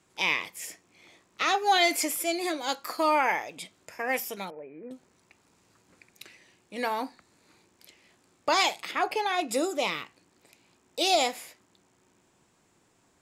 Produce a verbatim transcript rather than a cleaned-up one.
at. I wanted to send him a card personally, you know, but how can I do that if